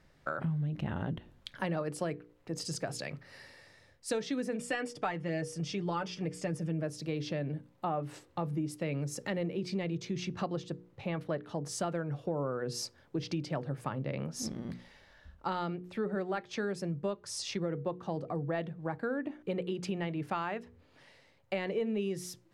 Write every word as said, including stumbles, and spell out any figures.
Oh, my God. I know. It's like, it's disgusting. So she was incensed by this, and she launched an extensive investigation of of these things. And in eighteen ninety-two, she published a pamphlet called Southern Horrors, which detailed her findings. Mm. Um, through her lectures and books, she wrote a book called A Red Record in eighteen ninety-five. And in these